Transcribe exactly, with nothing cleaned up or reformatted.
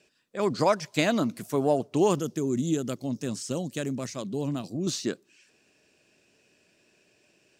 É o George Kennan, que foi o autor da teoria da contenção, que era embaixador na Rússia.